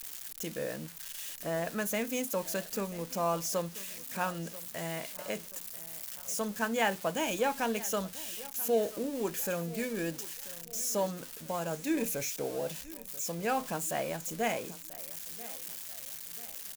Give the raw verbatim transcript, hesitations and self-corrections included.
till bön. Eh, men sen finns det också ett tungotal som kan, eh, ett, som kan hjälpa dig. Jag kan liksom få ord från Gud som bara du förstår, som jag kan säga till dig.